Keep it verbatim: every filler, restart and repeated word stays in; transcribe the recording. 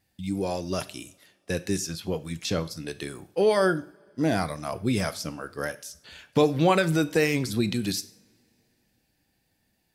you all lucky that this is what we've chosen to do. Or, man, I don't know. We have some regrets. But one of the things we do to